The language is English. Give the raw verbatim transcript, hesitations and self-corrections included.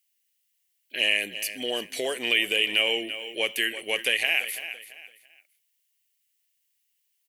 And more importantly, they know what they're what they have.